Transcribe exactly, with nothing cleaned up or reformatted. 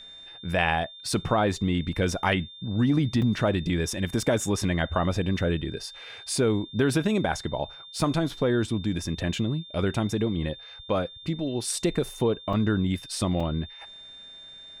that surprised me because I really didn't try to do this. And if this guy's listening, I promise I didn't try to do this. So there's a thing in basketball. Sometimes players will do this intentionally. Other times they don't mean it. But people will stick a foot underneath someone